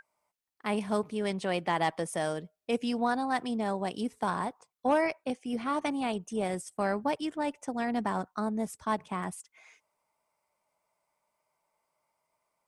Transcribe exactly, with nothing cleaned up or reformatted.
I hope you enjoyed that episode. If you want to let me know what you thought, or if you have any ideas for what you'd like to learn about on this podcast,